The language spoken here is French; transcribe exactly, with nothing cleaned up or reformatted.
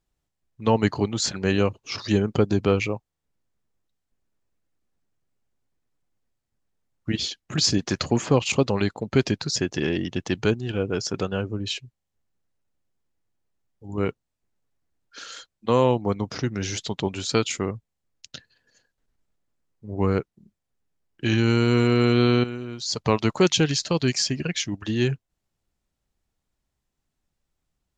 Non, mais Grenouille, c'est le meilleur. Je trouve qu'il y a même pas de débat, genre. Oui. En plus, il était trop fort. Je crois, dans les compètes et tout, c'était, il était banni, là, là, sa dernière évolution. Ouais. Non, moi non plus, mais juste entendu ça, tu vois. Ouais. Et euh... ça parle de quoi déjà l'histoire de X Y? J'ai oublié.